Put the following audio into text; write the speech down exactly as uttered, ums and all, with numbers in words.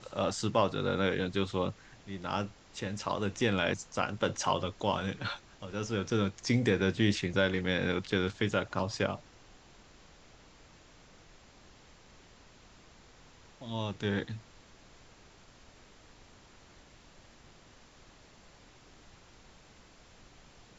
呃施暴者的那个人就说你拿前朝的剑来斩本朝的官，好像是有这种经典的剧情在里面，我觉得非常搞笑。哦，对，